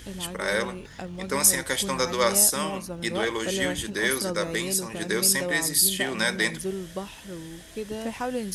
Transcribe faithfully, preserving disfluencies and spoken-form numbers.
para ela. Então, assim, a questão da doação e do elogio de Deus e da bênção de Deus sempre existiu, né, dentro